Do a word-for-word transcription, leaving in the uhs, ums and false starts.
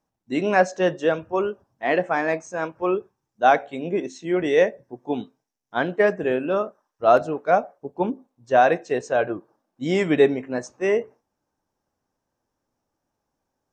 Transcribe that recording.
The next example and final example, the king issued a hukum. అంటే తెలుగులో రాజు ఒక హుకుం జారీ చేశాడు. ఈ వీడియో మీకు నచ్చితే